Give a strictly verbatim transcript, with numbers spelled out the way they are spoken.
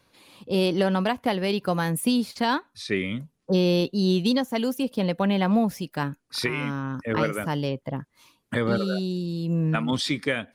Eh, lo nombraste a Alberico Mancilla. Sí. Eh, y Dino Saluzzi es quien le pone la música sí, a, a esa letra. Es verdad. Y, la música,